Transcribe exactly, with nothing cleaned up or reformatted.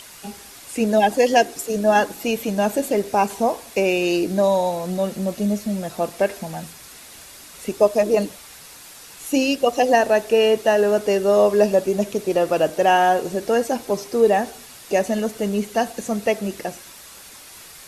Si no haces la, si no, ha- sí, si no haces el paso, eh, no, no, no tienes un mejor performance. Si coges bien, sí, coges la raqueta, luego te doblas, la tienes que tirar para atrás, o sea, todas esas posturas que hacen los tenistas son técnicas.